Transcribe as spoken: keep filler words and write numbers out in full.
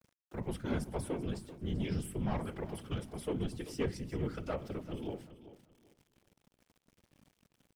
Пропускная способность не ниже суммарной пропускной способности всех сетевых адаптеров узлов.